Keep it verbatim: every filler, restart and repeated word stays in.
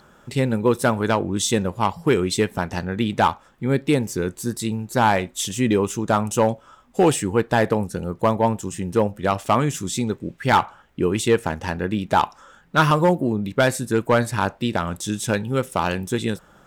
天能够站回到五日线的话，会有一些反弹的力道，因为电子的资金在持续流出当中，或许会带动整个观光族群中比较防御属性的股票有一些反弹的力道。那航空股礼拜四则观察低档的支撑，因为法人最近